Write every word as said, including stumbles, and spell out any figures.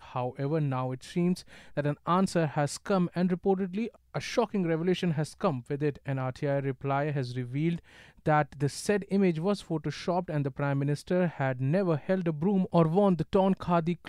However, now it seems that an answer has come, and reportedly a shocking revelation has come with it. An R T I reply has revealed that the said image was photoshopped and the Prime Minister had never held a broom or worn the torn khadi